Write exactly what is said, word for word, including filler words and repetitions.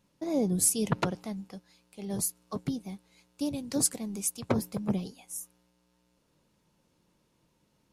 Se puede deducir, por tanto, que los Oppida tienen dos grandes tipos de murallas.